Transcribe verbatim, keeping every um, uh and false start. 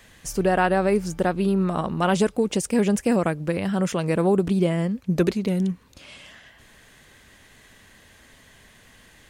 Studia Rádia Wave zdravím manažerku českého ženského rugby Hanu Šlangerovou. Dobrý den. Dobrý den.